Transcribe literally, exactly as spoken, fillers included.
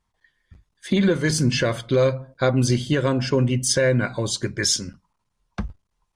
Viele Wissenschaftler haben sich hieran schon die Zähne ausgebissen.